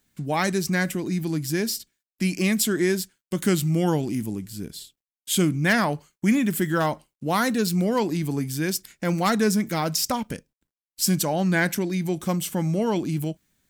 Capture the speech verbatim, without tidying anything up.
Why does natural evil exist? The answer is because moral evil exists. So now we need to figure out, why does moral evil exist and why doesn't God stop it? Since all natural evil comes from moral evil,